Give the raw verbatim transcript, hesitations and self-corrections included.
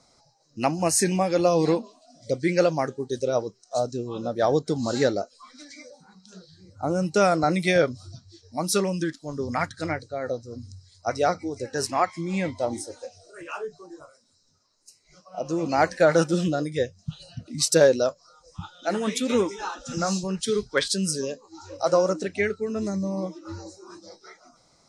ನಮ್ಮ ಸಿನಿಮಾಗೆಲ್ಲ ಅವರು ಡಬ್ಬಿಂಗ್ ಎಲ್ಲ ಮಾಡಿಕೊಟ್ಟಿದ್ರೆ ಅವತ್ತು ಅದು ನಾವು ಯಾವತ್ತೂ ಮರೆಯಲ್ಲ. ಹಂಗಂತ ನನಗೆ ಮನಸ್ಸಲ್ಲಿ ಒಂದು ಇಟ್ಕೊಂಡು ನಾಟಕ ನಾಟಕ ಆಡೋದು ಅದು ಯಾಕೋ ದಟ್ ಇಸ್ ನಾಟ್ ಮೀ ಅಂತ ಅನ್ಸುತ್ತೆ. ಅದು ನಾಟಕ ಆಡೋದು ನನಗೆ ಇಷ್ಟ ಇಲ್ಲ. ನನಗೊಂಚೂರು ನಮ್ಗೊಂಚೂರು ಕ್ವೆಶನ್ಸ್ ಇದೆ, ಅದು ಅವ್ರ ಹತ್ರ ಕೇಳ್ಕೊಂಡು ನಾನು